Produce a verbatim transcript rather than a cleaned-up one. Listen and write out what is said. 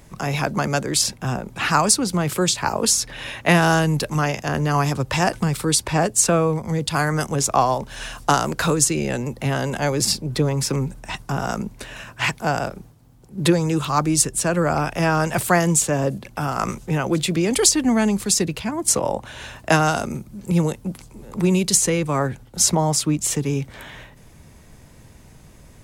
I had my mother's uh, house was my first house, and my uh, now I have a pet, my first pet. So retirement was all um, cozy, and, and I was doing some um, uh, doing new hobbies, et cetera. And a friend said, um, you know, would you be interested in running for city council? Um, you know, we need to save our small, sweet city.